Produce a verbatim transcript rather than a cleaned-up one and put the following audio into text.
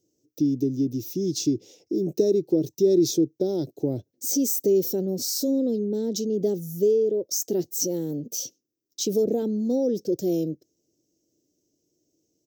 degli edifici, interi quartieri sott'acqua. Sì, Stefano, sono immagini davvero strazianti. Ci vorrà molto tempo.